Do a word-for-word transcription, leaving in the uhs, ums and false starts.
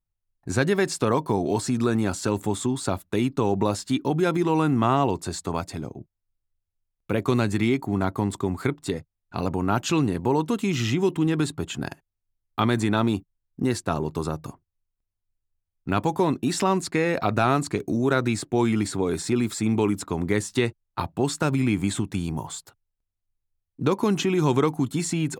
Za deväťsto rokov osídlenia Selfosu sa v tejto oblasti objavilo len málo cestovateľov. Prekonať rieku na Konskom chrbte alebo na člne bolo totiž životu nebezpečné. A medzi nami nestálo to za to. Napokon islandské a dánske úrady spojili svoje sily v symbolickom geste a postavili visutý most. Dokončili ho v roku tisíc